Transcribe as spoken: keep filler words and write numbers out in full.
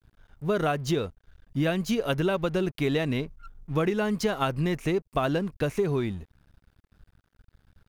व राज्य यांची अदलाबदल केल्याने वडिलांच्या आज्ञेचे पालन कसे होईल.